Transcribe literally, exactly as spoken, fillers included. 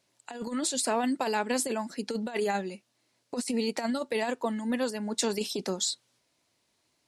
Algunos usaban palabras de longitud variable, posibilitando operar con números de muchos dígitos.